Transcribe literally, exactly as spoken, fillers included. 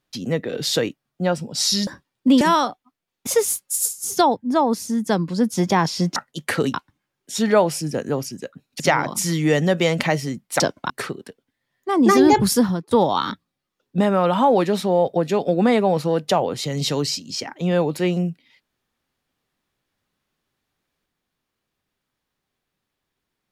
洗那个水，那叫什么湿？你要是肉肉湿疹，不是指甲湿疹一颗一是肉湿疹，肉湿疹甲指缘那边开始长一颗的。那你是不是不适合做啊？没有没有，然后我就说，我就我妹也跟我说，叫我先休息一下，因为我最近